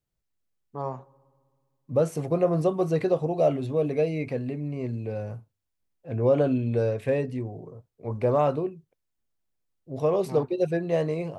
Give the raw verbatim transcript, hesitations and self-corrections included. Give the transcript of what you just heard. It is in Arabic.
اه. بس فكنا بنظبط زي كده خروج على الاسبوع اللي جاي. يكلمني ال- الولا الفادي و- والجماعه دول، وخلاص لو اه. كده فهمني يعني ايه.